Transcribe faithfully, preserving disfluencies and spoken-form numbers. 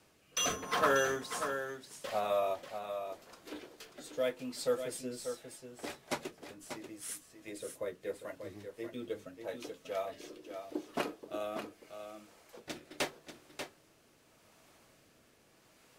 curves, curves, uh, uh, striking surfaces. surfaces. You can see these. These are quite different. Quite different. They do different they types do different of jobs. Types of jobs. Um, um,